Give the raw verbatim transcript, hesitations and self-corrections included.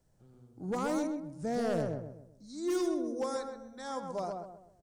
Right there. You would never